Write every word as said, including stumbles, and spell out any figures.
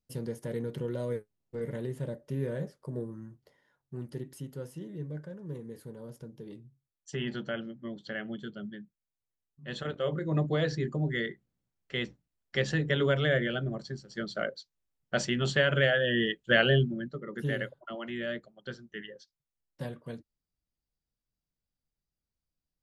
de estar en otro lado y poder realizar actividades como un, un tripcito así, bien bacano, me, me suena bastante bien. Sí, total, me gustaría mucho también. Es sobre todo porque uno puede decir como que, que, que ese, qué lugar le daría la mejor sensación, ¿sabes? Así no sea real, eh, real en el momento, creo que te daría Sí, como una buena idea de cómo te sentirías. tal cual.